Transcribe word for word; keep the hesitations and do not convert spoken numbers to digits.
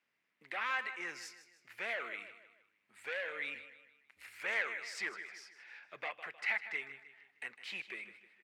God is very, very, very serious about protecting and keeping